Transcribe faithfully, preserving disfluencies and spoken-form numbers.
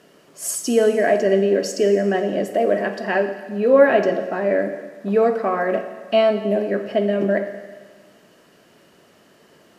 steal your identity or steal your money is they would have to have your identifier, your card, and know your PIN number